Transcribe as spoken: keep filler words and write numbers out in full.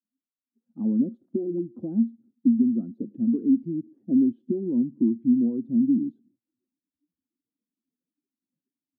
Our next four-week class begins on September eighteenth, and there's still room for a few more attendees.